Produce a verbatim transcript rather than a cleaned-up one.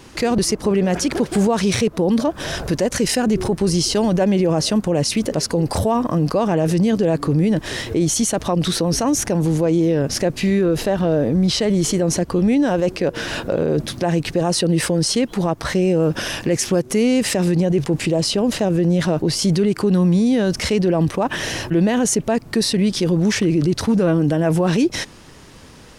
cœur de ces problématiques pour pouvoir y répondre, peut-être, et faire des propositions d'amélioration pour la suite, parce qu'on croit encore à l'avenir de la commune. Et ici, ça prend tout son sens quand vous voyez ce qu'a pu faire Michel ici dans sa commune, avec euh, toute la récupération du foncier pour après euh, l'exploiter, faire venir des populations, faire venir aussi de l'économie, euh, créer de l'emploi. Le maire, c'est pas que celui qui rebouche les, les trous dans, dans la voirie.